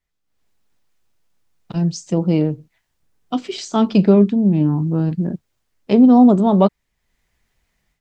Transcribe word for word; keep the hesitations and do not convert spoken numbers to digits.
I'm still here. Afiş sanki gördün mü ya böyle? Emin olmadım ama bak